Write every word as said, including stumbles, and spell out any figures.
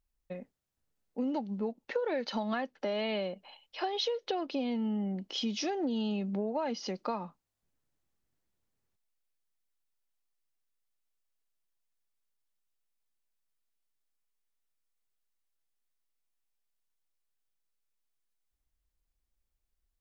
네. 운동 목표를 정할 때 현실적인 기준이 뭐가 있을까?